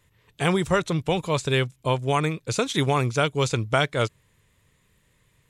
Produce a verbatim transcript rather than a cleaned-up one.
And we've heard some phone calls today of, of wanting, essentially wanting Zach Wilson back as